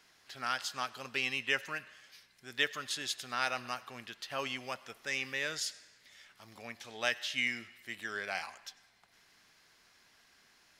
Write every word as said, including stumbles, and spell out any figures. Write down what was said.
Tonight's not going to be any different. The difference is tonight I'm not going to tell you what the theme is. I'm going to let you figure it out.